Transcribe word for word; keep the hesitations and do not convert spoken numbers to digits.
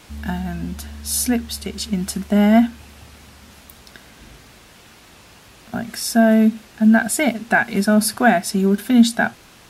and slip stitch into there like so, and that's it. That is our square. So you would finish that